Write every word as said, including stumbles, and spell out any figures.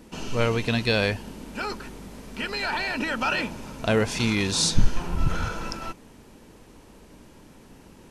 Where are we gonna go? Duke, give me a hand here, buddy. I refuse.